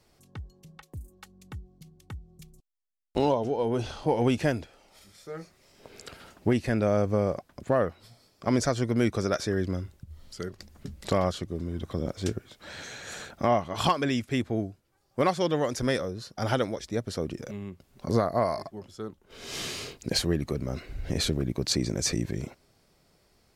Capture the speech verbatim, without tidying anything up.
Oh, what a, what a weekend. So? Weekend of, uh, bro, I'm in such a good mood because of that series, man. So? Such a good mood because of that series. Oh, I can't believe people, when I saw the Rotten Tomatoes and I hadn't watched the episode yet, mm. I was like, oh, four percent. It's really good, man. It's a really good season of T V.